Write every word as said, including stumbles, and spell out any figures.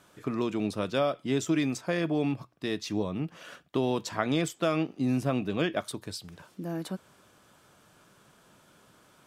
근로종사자 예술인 사회보험 확대 지원 또 장애수당 인상 등을 약속했습니다. 네, 저...